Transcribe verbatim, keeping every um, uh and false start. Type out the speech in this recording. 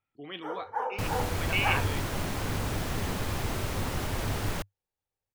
กูไม่รู้อ่ะ